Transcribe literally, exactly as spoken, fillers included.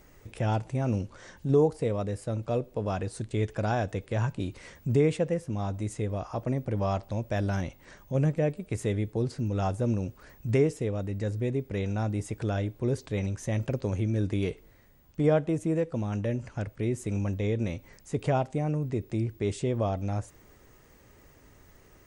ਸਿੱਖਿਆਰਥੀਆਂ ਨੂੰ ਲੋਕ ਸੇਵਾ ਦੇ ਸੰਕਲਪ ਬਾਰੇ ਸੁਚੇਤ ਕਰਾਇਆ ਤੇ ਕਿਹਾ ਕਿ ਦੇਸ਼ ਅਤੇ ਸਮਾਜ ਦੀ ਸੇਵਾ ਆਪਣੇ ਪਰਿਵਾਰ ਤੋਂ ਪਹਿਲਾਂ ਹੈ। ਉਹਨਾਂ ਕਿਹਾ ਕਿ ਕਿਸੇ ਵੀ ਪੁਲਿਸ ਮੁਲਾਜ਼ਮ ਨੂੰ ਦੇਸ਼ ਸੇਵਾ ਦੇ ਜਜ਼ਬੇ ਦੀ ਪ੍ਰੇਰਨਾ ਦੀ ਸਿਖਲਾਈ ਪੁਲਿਸ ਟ੍ਰੇਨਿੰਗ ਸੈਂਟਰ ਤੋਂ ਹੀ ਮਿਲਦੀ ਹੈ। ਪੀ ਆਰ ਟੀ ਸੀ ਦੇ ਕਮਾਂਡੈਂਟ ਹਰਪ੍ਰੀਤ ਸਿੰਘ ਮੰਡੇਰ ਨੇ ਸਿੱਖਿਆਰਥੀਆਂ ਨੂੰ ਦਿੱਤੀ ਪੇਸ਼ੇਵਾਰਾਨਾ